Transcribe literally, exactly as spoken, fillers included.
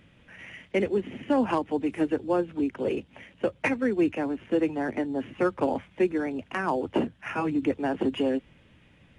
And it was so helpful because it was weekly. So every week I was sitting there in the circle figuring out how you get messages,